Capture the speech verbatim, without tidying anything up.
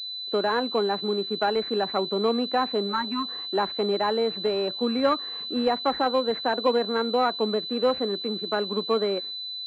con las municipales y las autonómicas en mayo, las generales de julio, y has pasado de estar gobernando a convertiros en el principal grupo de